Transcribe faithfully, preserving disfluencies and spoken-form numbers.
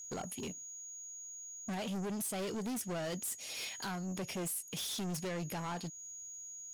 love you. Right? He wouldn't say it with his words um, because he was very guarded